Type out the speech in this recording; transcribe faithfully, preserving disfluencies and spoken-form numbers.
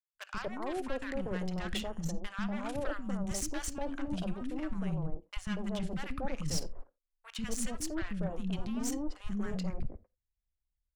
But I am your further in my deductions, and I will affirm that this specimen of the human family is of the genetic race, which has since spread from the Indies to the Atlantic.